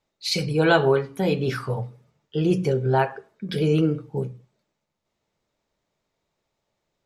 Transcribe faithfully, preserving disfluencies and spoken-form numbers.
Se dio la vuelta y dijo: "Little Black Riding Hood".